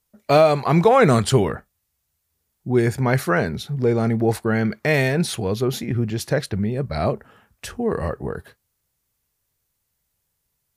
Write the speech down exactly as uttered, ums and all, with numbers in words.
Um, I'm going on tour with my friends, Leilani Wolfgram and Swells O C, who just texted me about tour artwork.